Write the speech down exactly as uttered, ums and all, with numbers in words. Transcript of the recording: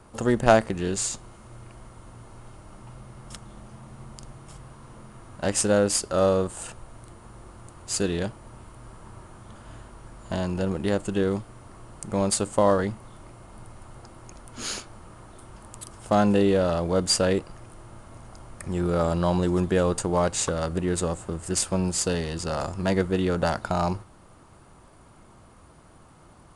three packages. Exodus of Cydia. And then what you have to do, go on Safari, find a uh, website. You uh, normally wouldn't be able to watch uh, videos off of. This one, say, is uh, mega video dot com.